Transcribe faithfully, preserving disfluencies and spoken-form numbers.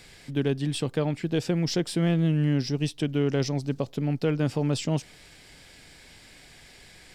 De la D I L sur quarante-huit F M où chaque semaine une juriste de l'agence départementale d'information